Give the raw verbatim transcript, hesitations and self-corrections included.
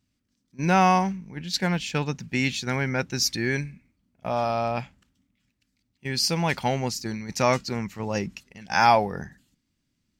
No, we just kind of chilled at the beach, and then we met this dude. Uh, he was some, like, homeless dude, and we talked to him for, like, an hour.